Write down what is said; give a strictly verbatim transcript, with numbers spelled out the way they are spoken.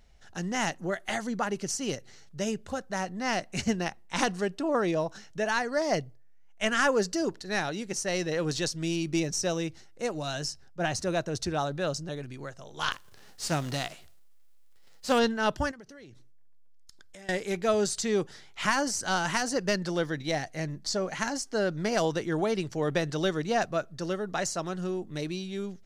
a net where everybody could see it. They put that net in the advertorial that I read, and I was duped. Now, you could say that it was just me being silly. It was, but I still got those two dollar bills, and they're going to be worth a lot someday. So in uh, point number three, uh, it goes to, has uh, has it been delivered yet? And so has the mail that you're waiting for been delivered yet, but delivered by someone who maybe you